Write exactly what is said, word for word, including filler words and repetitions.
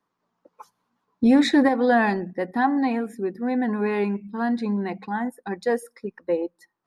You should have learned that thumbnails with women wearing plunging necklines are just clickbait.